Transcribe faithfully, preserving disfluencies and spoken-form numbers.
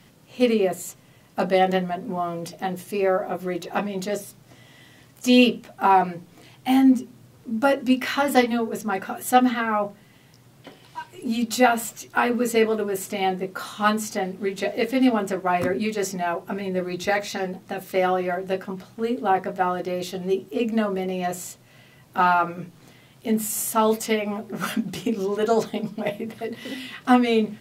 hideous abandonment wound and fear of, re I mean, just deep. Um, and, but because I knew it was my cause, somehow you just, I was able to withstand the constant reject. If anyone's a writer, you just know, I mean, the rejection, the failure, the complete lack of validation, the ignominious, um, insulting, belittling way that, I mean,